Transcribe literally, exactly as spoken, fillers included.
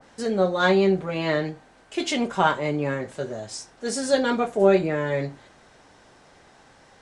In the Lion brand kitchen cotton yarn for this. This is a number four yarn.